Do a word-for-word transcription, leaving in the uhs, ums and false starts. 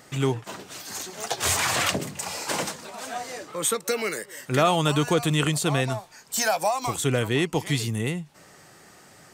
Low. Là, on a de quoi tenir une semaine. Pour se laver, pour cuisiner.